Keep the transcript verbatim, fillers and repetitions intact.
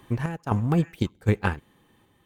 ถ้าจำไม่ผิดเคยอ่าน